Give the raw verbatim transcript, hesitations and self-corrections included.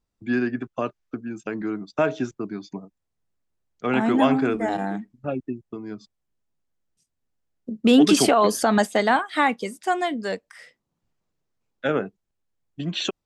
Bir yere gidip farklı bir insan göremiyorsun. Herkesi tanıyorsun abi. Örnek veriyorum, Aynen Ankara'da öyle. yaşıyorsun. Herkesi tanıyorsun. Bin O da kişi çok kötü. olsa mesela herkesi tanırdık. Evet. Bin kişi